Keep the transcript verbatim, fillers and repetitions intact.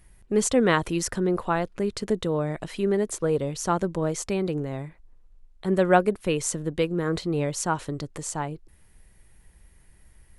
Mister Matthews, coming quietly to the door a few minutes later, saw the boy standing there, and the rugged face of the big mountaineer softened at the sight.